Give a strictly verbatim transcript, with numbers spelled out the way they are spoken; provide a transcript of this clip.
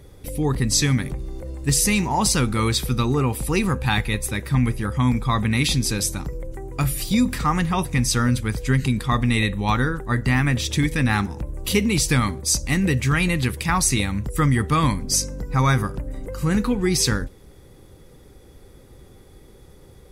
for consuming. The same also goes for the little flavor packets that come with your home carbonation system. A few common health concerns with drinking carbonated water are damaged tooth enamel, kidney stones, and the drainage of calcium from your bones. However, clinical research